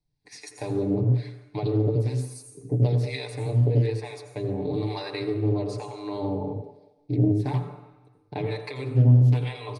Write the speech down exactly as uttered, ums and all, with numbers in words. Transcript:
Sí está bueno. Vale, entonces, ¿qué tal si hacemos tres días en España? Uno Madrid, uno Barça, uno Ibiza. Habría que ver cómo salen los